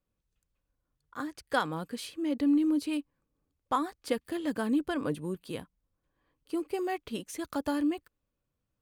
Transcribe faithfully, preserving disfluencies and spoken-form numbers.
آج کاماکشی میڈم نے مجھے پانچ چکر لگانے پر مجبور کیا کیونکہ میں ٹھیک سے قطار میں